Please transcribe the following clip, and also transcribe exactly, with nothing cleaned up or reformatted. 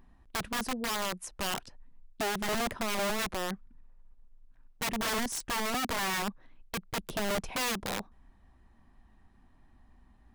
It was a wild spot, even in calm weather. But when a storm blew, it became terrible.